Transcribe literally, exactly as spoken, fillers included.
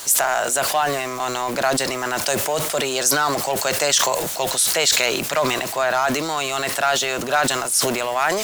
Zahvaljujem građanima na toj potpori jer znamo koliko je teško, koliko su teške i promjene koje radimo i one traže i od građana sudjelovanje.